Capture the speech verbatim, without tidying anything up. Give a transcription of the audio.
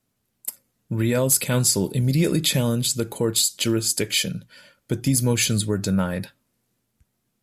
Riel's counsel immediately challenged the court's jurisdiction, but these motions were denied.